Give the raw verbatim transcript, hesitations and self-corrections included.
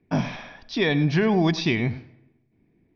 简直无情。